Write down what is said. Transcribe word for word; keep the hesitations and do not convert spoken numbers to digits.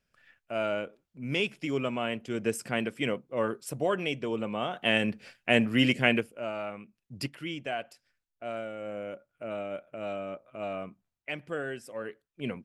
uh, make the ulama into this kind of, you know, or subordinate the ulama and and really kind of um, decree that uh, uh, uh, uh, emperors or, you know,